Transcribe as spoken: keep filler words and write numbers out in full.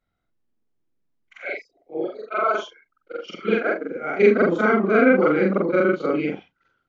هو أنت بقى ش شغلتك أنت مساعد مدرب والّا أنت مدرب صريح؟